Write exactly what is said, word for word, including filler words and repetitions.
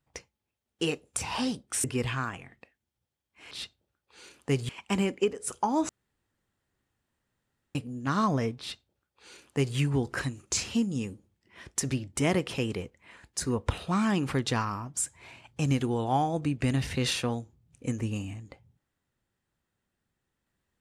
it takes to get hired. That you, and it, it's also acknowledge that you will continue to be dedicated to applying for jobs, and it will all be beneficial in the end.